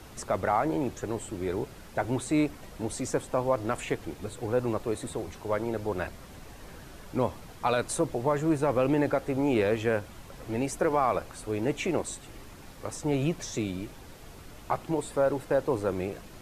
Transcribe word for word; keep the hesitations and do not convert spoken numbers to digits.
bránění přenosu viru, tak musí, musí se vztahovat na všechny, bez ohledu na to, jestli jsou očkovaní nebo ne. No, ale co považuji za velmi negativní je, že ministr Válek svojí nečinností vlastně jitří atmosféru v této zemi